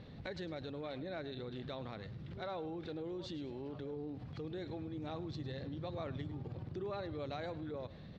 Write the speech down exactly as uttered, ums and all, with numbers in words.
အဲ့ချိန်မှာကျွန်တော်ကမျက်နှာကျရော်ကြီးတောင်းထားတယ်အဲ့ဒါကိုကျွန်တော်တို့ရှိကိုတုံးတဲ့ကုမ္ပဏီ၅ခုရှိတယ်အမီပေါက်ကတော့၄ခုပေါ့သူတို့ကနေပြီးတော့လာရောက်ပြီးတော့